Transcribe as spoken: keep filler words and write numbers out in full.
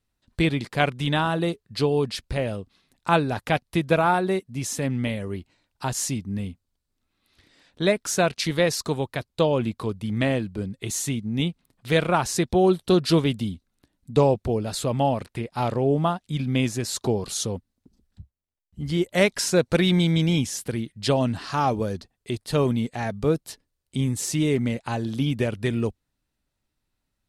per il cardinale George Pell alla cattedrale di Saint Mary a Sydney. L'ex arcivescovo cattolico di Melbourne e Sydney verrà sepolto giovedì, dopo la sua morte a Roma il mese scorso. Gli ex primi ministri John Howard e Tony Abbott, insieme al leader dell'opposizione